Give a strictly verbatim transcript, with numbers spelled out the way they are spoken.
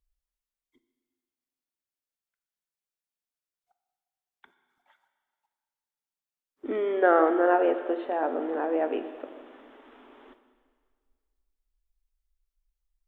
No, no la había escuchado, no la había visto.